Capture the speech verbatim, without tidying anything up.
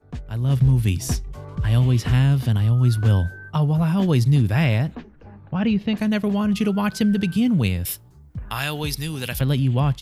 I love movies. I always have and I always will. Oh, well, I always knew that. Why do you think I never wanted you to watch them to begin with? I always knew that if I let you watch